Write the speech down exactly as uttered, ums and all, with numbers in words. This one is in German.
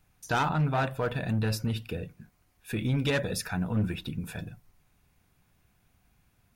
Als Staranwalt wollte er indes nicht gelten; für ihn gäbe es keine unwichtigen Fälle.